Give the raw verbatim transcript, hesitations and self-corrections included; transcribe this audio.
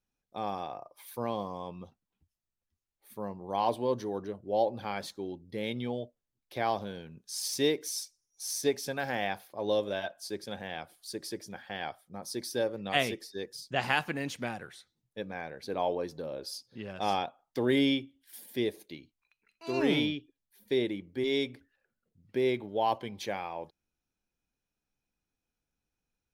uh, from, from Roswell, Georgia, Walton High School, Daniel Calhoun, six, six and a half. I love that. Six and a half, six, six and a half, not six, seven, not hey, six, six. The half an inch matters. It matters. It always does. Yes. Uh, three fifty, three fifty, mm. big, big whopping child.